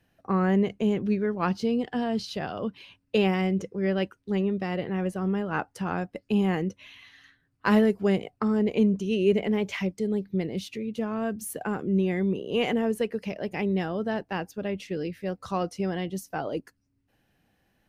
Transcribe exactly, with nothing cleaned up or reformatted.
on and we were watching a show, and we were, like, laying in bed, and I was on my laptop, and I, like, went on Indeed, and I typed in, like, ministry jobs, um, near me, and I was like, "Okay, like, I know that that's what I truly feel called to," and I just felt like